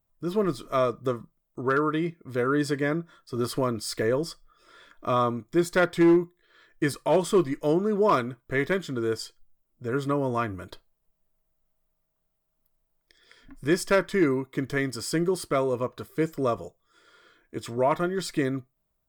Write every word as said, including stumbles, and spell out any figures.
This one is, uh, the rarity varies again. So this one scales. Um, this tattoo is also the only one, pay attention to this, there's no alignment. This tattoo contains a single spell of up to fifth level. It's wrought on your skin